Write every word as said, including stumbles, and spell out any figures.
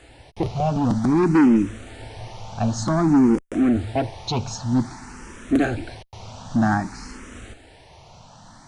to have your baby. I saw you in hot chicks with duck bags.